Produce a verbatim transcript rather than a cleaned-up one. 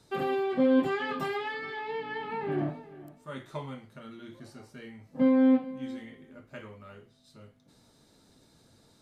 Very common kind of Lukather thing, using a pedal note. So.